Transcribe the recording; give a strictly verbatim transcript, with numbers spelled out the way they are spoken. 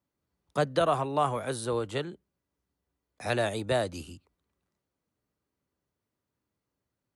قدرها الله عز وجل على عباده.